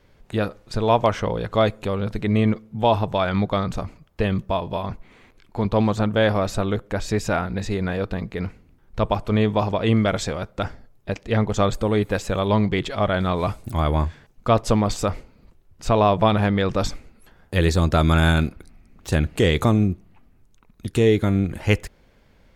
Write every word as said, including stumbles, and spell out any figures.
Ja se lavashow ja kaikki oli jotenkin niin vahvaa ja mukansa tempaavaa. Kun tuommoisen V H S lykkäsi sisään, niin siinä jotenkin tapahtui niin vahva immersio, että, että ihan kun sä olisit ollut itse siellä Long Beach-areenalla Aivan. katsomassa salaa vanhemmiltas. Eli se on tämmöinen sen keikan, keikan hetki.